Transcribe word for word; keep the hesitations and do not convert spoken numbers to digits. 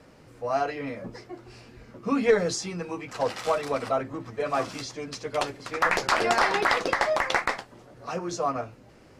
Fly out of your hands. Who here has seen the movie called twenty-one about a group of M I T students took on the casino? Yeah. I was on a